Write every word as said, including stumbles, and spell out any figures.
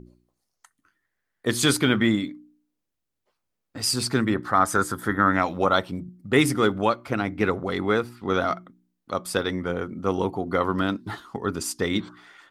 it's just going to be, it's just going to be a process of figuring out what I can, basically what can I get away with without upsetting the, the local government or the state.